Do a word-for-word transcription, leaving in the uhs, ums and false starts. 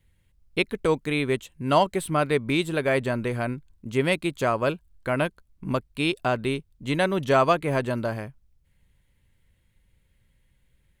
ਇੱਕ ਟੋਕਰੀ ਵਿੱਚ ਨੌਂ ਕਿਸਮਾਂ ਦੇ ਬੀਜ ਲਗਾਏ ਜਾਂਦੇ ਹਨ ਜਿਵੇਂ ਕਿ ਚਾਵਲ, ਕਣਕ, ਮੱਕੀ ਆਦਿ ਜਿਨ੍ਹਾਂ ਨੂੰ ਜਾਵਾ ਕਿਹਾ ਜਾਂਦਾ ਹੈ।